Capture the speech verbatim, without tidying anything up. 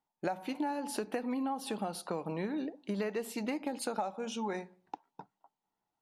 La finale se terminant sur un score nul, il est décidé qu'elle sera rejouée.